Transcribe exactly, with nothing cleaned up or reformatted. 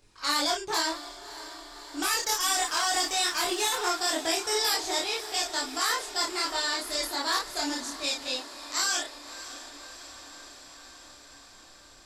आलम था। मर्द और औरतें अरिया होकर बैतुल्लाह शरीफ के तवाफ करना बात से सवाब समझते थे और